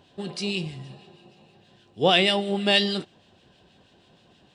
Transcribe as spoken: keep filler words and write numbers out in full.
ويوم